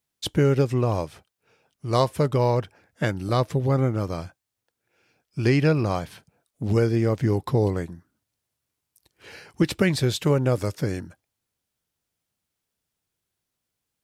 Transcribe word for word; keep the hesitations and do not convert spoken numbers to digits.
spirit of love, love for God and love for one another. Lead a life worthy of your calling. Which brings us to another theme.